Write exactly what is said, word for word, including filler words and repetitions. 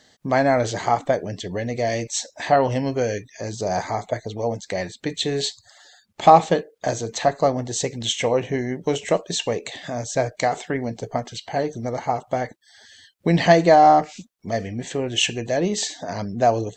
Maynard as a halfback went to Renegades. Harold Himmelberg as a halfback as well went to Gators Pitchers. Parfitt as a tackler went to Second Destroyed, who was dropped this week. Uh, South Guthrie went to Punters Paddock, another halfback. Win Hagar, maybe midfielder to Sugar Daddies. Um, that was